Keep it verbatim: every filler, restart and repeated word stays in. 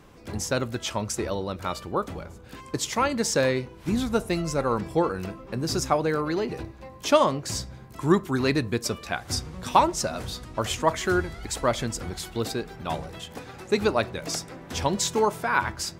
instead of the chunks the L L M has to work with. It's trying to say, these are the things that are important, and this is how they are related. Chunks group related bits of text. Concepts are structured expressions of explicit knowledge. Think of it like this. Chunks store facts,